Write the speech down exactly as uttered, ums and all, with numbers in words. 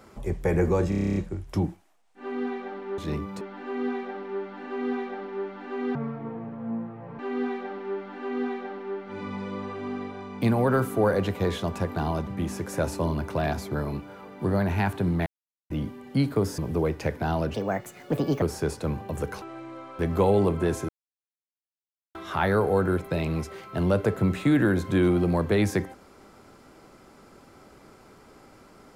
a pedagogical tool. Gente. In order for educational technology to be successful in the classroom, we're going to have to marry the ecosystem of the way technology works with the ecosystem of the class. The goal of this is higher order things and let the computers do the more basic